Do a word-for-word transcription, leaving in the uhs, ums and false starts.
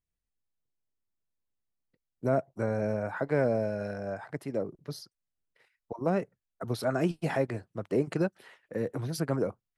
لا ده حاجه حاجه تقيله قوي. بص والله، بص انا اي حاجه مبدئيا كده. آه، المسلسل جامد قوي.